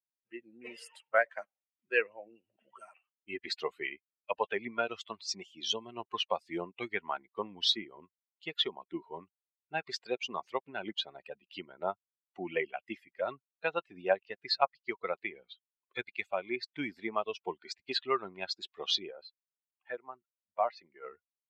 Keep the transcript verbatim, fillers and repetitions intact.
Η επιστροφή αποτελεί μέρος των συνεχιζόμενων προσπαθειών των γερμανικών μουσείων και αξιωματούχων να επιστρέψουν ανθρώπινα λείψανα και αντικείμενα που λαιλατήθηκαν κατά τη διάρκεια της αποικιοκρατίας. Επικεφαλής του Ιδρύματος Πολιτιστικής Κληρονομιάς της Πρωσίας, Hermann Barsinger,